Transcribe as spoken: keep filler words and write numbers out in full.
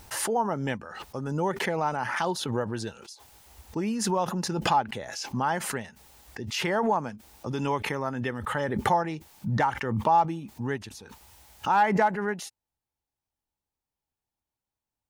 former member of the North Carolina House of Representatives. Please welcome to the podcast my friend, the chairwoman of the North Carolina Democratic Party, Doctor Bobby Richardson. Hi, Doctor Richardson.